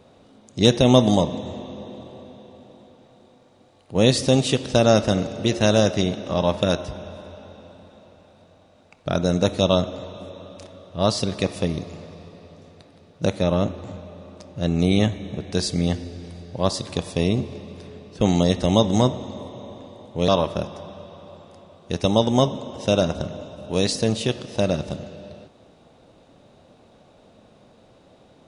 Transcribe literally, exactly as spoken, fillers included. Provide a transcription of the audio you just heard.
يتمضمض ويستنشق ثلاثا بثلاث غرفات بعد أن ذكر غسل الكفين، ذكر النية والتسمية وغسل الكفين، ثم يتمضمض وغرفات، يتمضمض ثلاثا ويستنشق ثلاثا.